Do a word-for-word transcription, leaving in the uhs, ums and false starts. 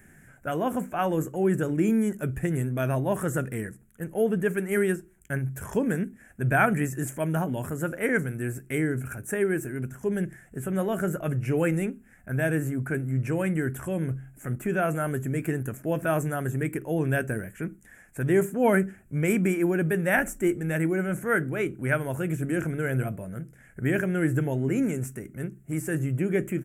The halacha follows always the lenient opinion by the halachas of Erev in all the different areas. And Tchumen, the boundaries, is from the halachas of Erev. And there's Erev Chatzeres, Erev Tchumen is from the halachas of joining. And that is, you can you join your Tchum from two thousand amas, you make it into four thousand amas, you make it all in that direction. So therefore, maybe it would have been that statement that he would have inferred, wait, we have a Machlekes Rabbi Yochanan ben Nuri and the Rabbanan. Rabbi Yochanan ben Nuri is the more lenient statement. He says you do get two